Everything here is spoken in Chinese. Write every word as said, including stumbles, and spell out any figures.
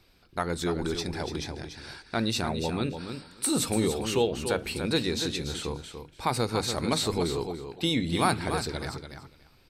大概只有五六千台，五六千台。那你想，我们自从有说我们在评这件事情的时候，帕萨特什么时候有低于一万台的这个量？